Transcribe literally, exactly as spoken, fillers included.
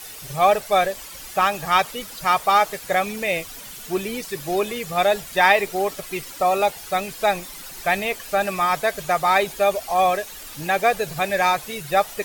घर पर सांघातिक छापाक क्रममे पुलिस गोली भरल चारि गोट पिस्तौलक सङ्ग सङ्ग कनेक सन मादक दबाइ सब आओर नगद धनराशि जब्त